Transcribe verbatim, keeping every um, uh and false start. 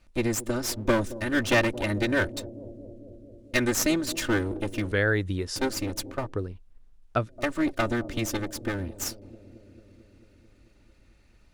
It is thus both energetic and inert. And the same is true, if you vary the associates properly, of every other piece of experience.